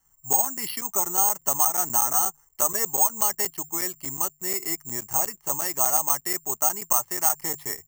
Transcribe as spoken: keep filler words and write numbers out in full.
Bond issue કરનાર તમારા નાણાં તમે બોન્ડ માટે ચૂકવેલ કિંમતને એક નિર્ધારિત સમયગાળા માટે પોતાની પાસે રાખે છે.